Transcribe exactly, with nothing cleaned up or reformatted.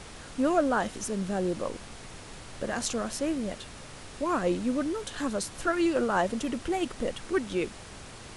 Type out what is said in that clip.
Your life is invaluable. But as to our saving it, why, you would not have us throw you alive into the plague pit, would you?